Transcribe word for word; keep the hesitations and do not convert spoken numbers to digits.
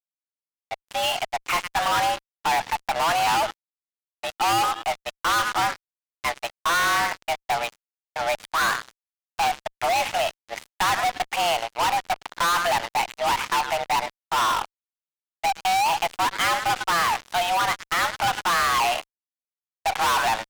and the testimony or a testimonial. The O is the offer, and the R is the, re the response. So briefly, to start with the pain, what is the problem that you are helping them solve? The A is for amplify. So you want to amplify the problem.